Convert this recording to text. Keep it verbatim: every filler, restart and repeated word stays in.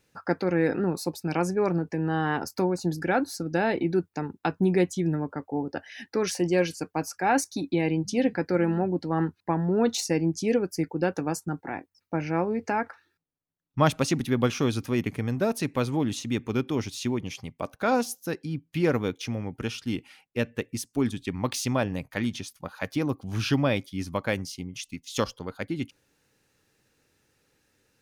которые, ну, собственно, развернуты на сто восемьдесят градусов, да, идут там от негативного какого-то, тоже содержатся подсказки и ориентиры, которые могут вам помочь сориентироваться и куда-то вас направить. Пожалуй, так. Маш, спасибо тебе большое за твои рекомендации. Позволю себе подытожить сегодняшний подкаст. И первое, к чему мы пришли, это используйте максимальное количество хотелок, выжимайте из вакансии мечты все, что вы хотите.